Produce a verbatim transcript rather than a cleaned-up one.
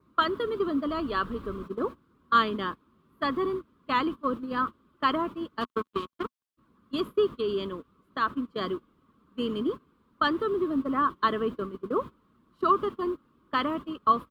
పంతొమ్మిది వందల యాభై తొమ్మిదిలో ఆయన సదరన్ కాలిఫోర్నియా కరాటే అసోసియేషన్ ఎస్సీకేఏను స్థాపించారు. దీనిని పంతొమ్మిది వందల అరవై తొమ్మిదిలో షోటోకన్ కరాటే ఆఫ్